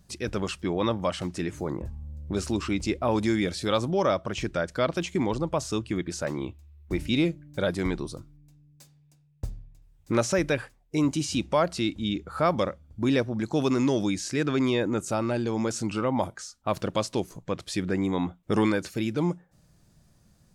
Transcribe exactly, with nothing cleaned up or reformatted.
этого шпиона в вашем телефоне. Вы слушаете аудиоверсию разбора, а прочитать карточки можно по ссылке в описании. В эфире Радио Медуза. На сайтах эн ти си Party и Хабр были опубликованы новые исследования национального мессенджера Макс. Автор постов под псевдонимом Рунет Фридом